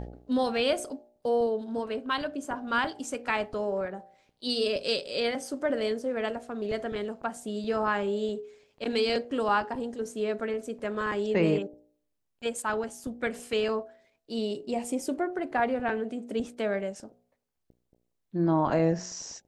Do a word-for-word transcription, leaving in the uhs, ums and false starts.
moves o, o moves mal o pisas mal y se cae todo, ¿verdad? Y eh, eh, era súper denso y ver a la familia también en los pasillos ahí, en medio de cloacas, inclusive por el sistema ahí Sí, de desagüe súper feo y, y así súper precario, realmente y triste ver eso. no, es,